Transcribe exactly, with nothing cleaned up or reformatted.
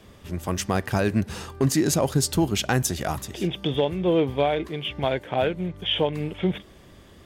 von Schmalkalden und sie ist auch historisch einzigartig. Insbesondere, weil in Schmalkalden schon fünfzehnten